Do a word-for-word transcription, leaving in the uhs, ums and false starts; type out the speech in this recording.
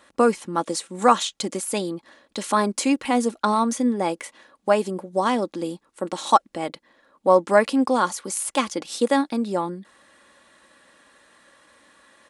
Both mothers rushed to the scene to find two pairs of arms and legs waving wildly from the hotbed, while broken glass was scattered hither and yon.